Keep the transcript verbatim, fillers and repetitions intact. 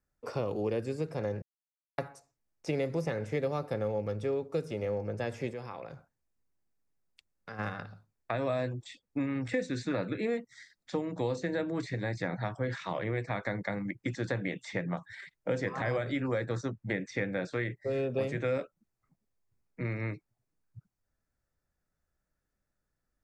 可无的，就是可能他今年不想去的话，可能我们就隔几年我们再去就好了啊。台湾，嗯，确实是的，因为中国现在目前来讲，它会好，因为它刚刚一直在免签嘛，而且台湾啊，一路来都是免签的，所以对对对，我觉得，嗯，